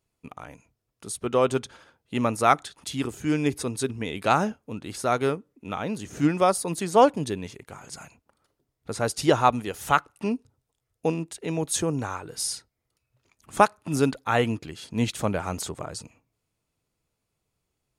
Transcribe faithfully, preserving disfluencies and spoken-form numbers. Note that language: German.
Nein. Das bedeutet, jemand sagt, Tiere fühlen nichts und sind mir egal, und ich sage, nein, sie fühlen was und sie sollten dir nicht egal sein. Das heißt, hier haben wir Fakten und Emotionales. Fakten sind eigentlich nicht von der Hand zu weisen.